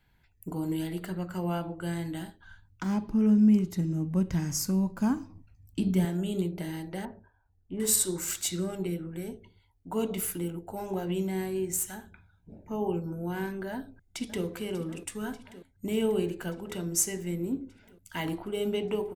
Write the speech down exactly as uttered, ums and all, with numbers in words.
ng'ono yali kabaka wa Buganda, Apollo Milton Obote asooka, Idi Amin Dada, Yusuf Kironderule, Godfrey Lukongwa Binayisa, Paul Muwanga, Tito Okello Lutwa ne Yoweri Kaguta Museveni alikulembedde